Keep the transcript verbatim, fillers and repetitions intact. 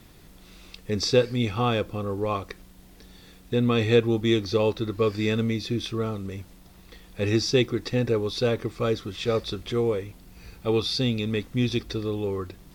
and set me high upon a rock. Then my head will be exalted above the enemies who surround me. At his sacred tent I will sacrifice with shouts of joy. I will sing and make music to the Lord.